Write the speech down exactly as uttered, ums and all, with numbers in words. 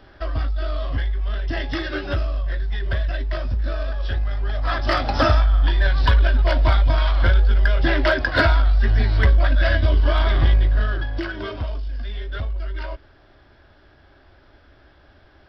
Can't get enough. And just get mad, they bust a cut. Check my rep. I drop the top. Lean down the Chevy, let the four five pop. Pedal to the metal, can't wait for cops. sixteen switch, one thing goes wrong. Hitting the curve, three wheel motion. See it double, drink it up.